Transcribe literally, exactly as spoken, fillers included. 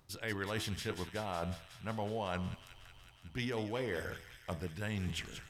a relationship with God, number one, be aware of the danger